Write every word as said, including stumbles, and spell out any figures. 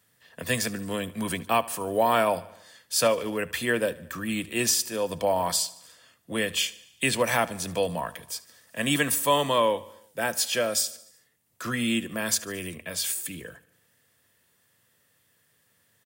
And things have been moving, moving up for a while. So it would appear that greed is still the boss, which is what happens in bull markets. And even FOMO, that's just greed masquerading as fear.